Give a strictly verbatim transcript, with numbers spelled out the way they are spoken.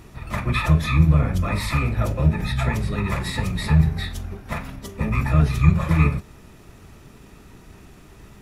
which helps you learn by seeing how others translated the same sentence. And because you create